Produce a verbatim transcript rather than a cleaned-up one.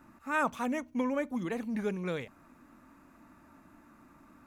ห้าพันเนี่ยมึงรู้ไหมกูอยู่ได้ทั้งเดือนนึงเลย